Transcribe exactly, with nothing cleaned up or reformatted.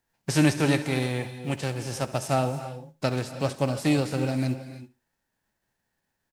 Es una historia que muchas veces ha pasado, tal vez tú has conocido seguramente.